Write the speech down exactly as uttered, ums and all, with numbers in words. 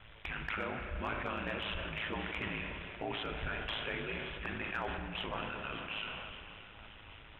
Cantrell, Mike Inez and Sean Kinney also thanked Staley in the album's liner notes.